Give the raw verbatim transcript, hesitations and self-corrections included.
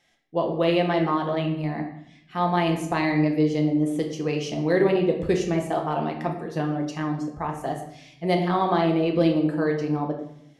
What way am I modeling here? How am I inspiring a vision in this situation? Where do I need to push myself out of my comfort zone or challenge the process? And then how am I enabling, encouraging all the